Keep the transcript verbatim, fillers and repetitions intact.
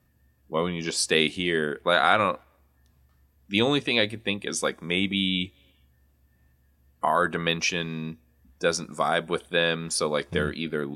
Why wouldn't you just stay here? Like, I don't... The only thing I could think is, like, maybe our dimension doesn't vibe with them, so, like, they're either